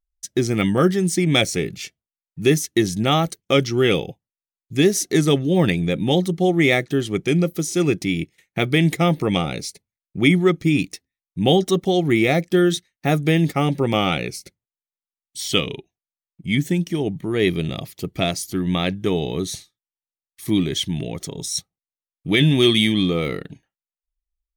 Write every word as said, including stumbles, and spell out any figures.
This is an emergency message. This is not a drill. This is a warning that multiple reactors within the facility have been compromised. We repeat, multiple reactors have been compromised. So, you think you're brave enough to pass through my doors? Foolish mortals. When will you learn?